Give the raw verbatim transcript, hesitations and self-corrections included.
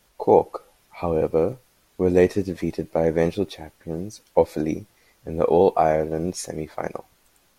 Cork, however, were later defeated by eventual champions Offaly in the All-Ireland semi-final.